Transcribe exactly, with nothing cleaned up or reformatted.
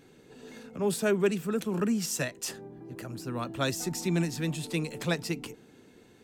And also ready for a little reset. You've come to the right place. sixty minutes of interesting, eclectic